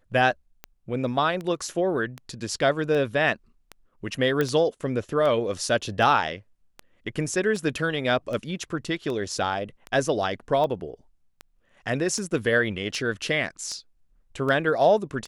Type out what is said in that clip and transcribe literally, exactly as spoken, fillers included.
that when the mind looks forward to discover the event which may result from the throw of such a die, it considers the turning up of each particular side as alike probable. And this is the very nature of chance, to render all the particular